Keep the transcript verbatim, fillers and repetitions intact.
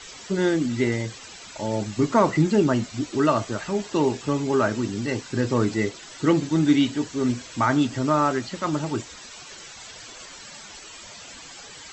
저는 이제 어, 물가가 굉장히 많이 올라갔어요. 한국도 그런 걸로 알고 있는데, 그래서 이제 그런 부분들이 조금 많이 변화를 체감을 하고 있어요.